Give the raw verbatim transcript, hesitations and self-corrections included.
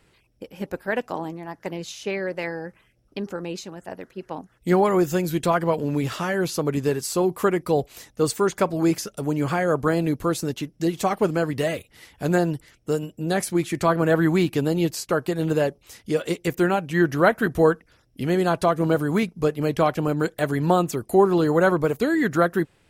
hypocritical and you're not going to share their information with other people. You know, one of the things we talk about when we hire somebody, that it's so critical those first couple of weeks when you hire a brand new person that you that you talk with them every day, and then the next weeks you're talking about every week, and then you start getting into that. You know, if they're not your direct report, you maybe not talk to them every week, but you may talk to them every month or quarterly or whatever. But if they're your direct report,